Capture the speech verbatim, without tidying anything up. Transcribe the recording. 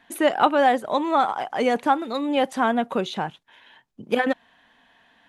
affedersin onun a- yatağından onun yatağına koşar. Yani